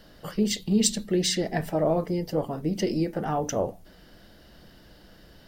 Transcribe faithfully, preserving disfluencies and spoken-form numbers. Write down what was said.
Hynsteplysje en foarôfgien troch in wite iepen auto.